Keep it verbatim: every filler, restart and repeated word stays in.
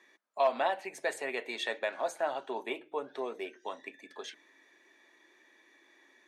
A Matrix beszélgetésekben használható végponttól végpontig titkosítás.